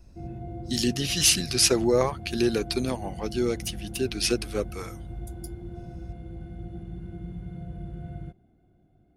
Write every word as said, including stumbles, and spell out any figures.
Il est difficile de savoir quelle est la teneur en radioactivité de cette vapeur.